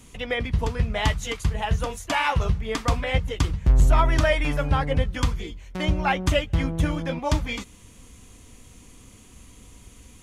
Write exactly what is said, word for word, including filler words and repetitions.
It man be pulling mad chicks, but has his own style of being romantic. And sorry ladies, I'm not gonna do the thing like take you to the movies.